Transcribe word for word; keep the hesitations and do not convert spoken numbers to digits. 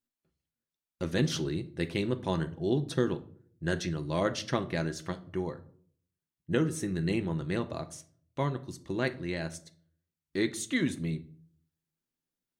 Eventually, they came upon an old turtle nudging a large trunk out his front door. Noticing the name on the mailbox, Barnacles politely asked, "Excuse me."